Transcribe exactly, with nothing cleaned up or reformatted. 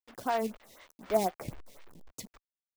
card deck to